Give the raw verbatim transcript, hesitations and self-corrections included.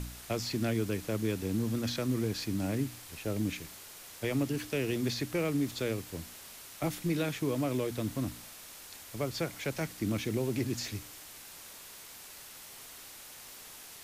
אז סיני עוד הייתה בידינו, ונסענו לסיני, לשארם א-שייח. היה מדריך תיירים וסיפר על מבצע ירקון. אף מילה שהוא אמר לא הייתה נכונה. אבל שתקתי, מה שלא רגיל אצלי.